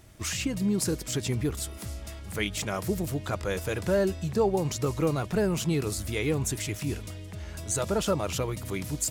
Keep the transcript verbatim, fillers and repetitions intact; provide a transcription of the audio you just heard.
Już siedmiuset przedsiębiorców. Wejdź na w w w kropka k p f r kropka p l i dołącz do grona prężnie rozwijających się firm. Zaprasza marszałek województwa